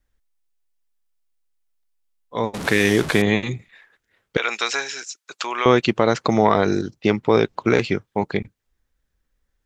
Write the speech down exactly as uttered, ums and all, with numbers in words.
Ok, ok. Pero entonces tú lo equiparas como al tiempo de colegio, ok.